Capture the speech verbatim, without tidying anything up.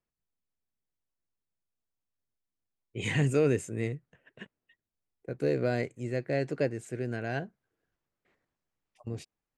いや、そうですね。例えば、居酒屋とかでするなら、その